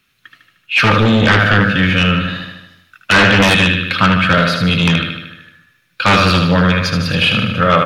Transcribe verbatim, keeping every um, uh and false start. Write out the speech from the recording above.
Shortly after infusion, iodinated contrast medium causes a warming sensation throughout